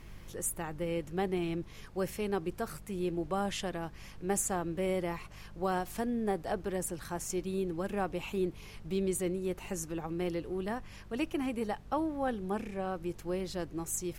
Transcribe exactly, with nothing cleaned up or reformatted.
الاستعداد ما نام، وفينا بتغطية مباشرة مساء امبارح وفند أبرز الخاسرين والرابحين بميزانية حزب العمال الأولى، ولكن هيدي لأول مرة بيتواجد نصيف